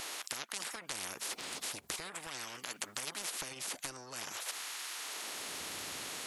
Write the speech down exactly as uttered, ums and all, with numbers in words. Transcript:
That was her dance. He peered round at the baby's face and laughed.